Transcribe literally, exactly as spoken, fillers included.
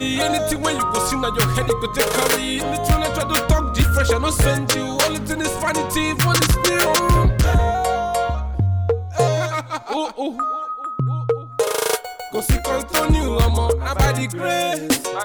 Anything when you go see now your head it go take carry. Anything when I try to talk deep fresh I no send you. All it in is vanity, one is real. Oh oh. Go see continue, I'm on by the grace.